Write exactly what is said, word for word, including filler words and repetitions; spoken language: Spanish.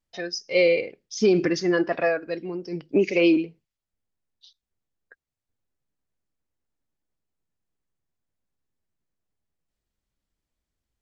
Eh, sí, impresionante alrededor del mundo, in- increíble.